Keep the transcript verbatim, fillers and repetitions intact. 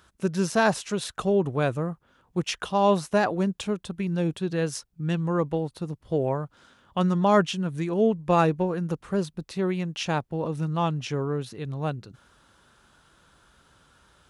The disastrous cold weather, which caused that winter to be noted as memorable to the poor, on the margin of the old Bible in the Presbyterian chapel of the Nonjurors in London.